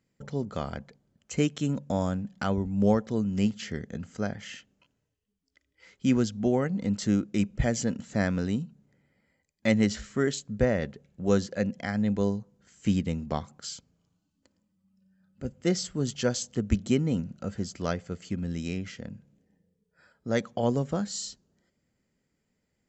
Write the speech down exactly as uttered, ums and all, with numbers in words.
God taking on our mortal nature and flesh. He was born into a peasant family, and his first bed was an animal feeding box. But this was just the beginning of his life of humiliation. Like all of us,